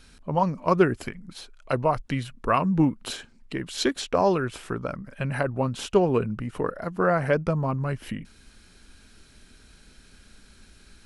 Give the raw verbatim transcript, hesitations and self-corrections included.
Among other things, I bought these brown boots, gave six dollars for them, and had one stolen before ever I had them on my feet.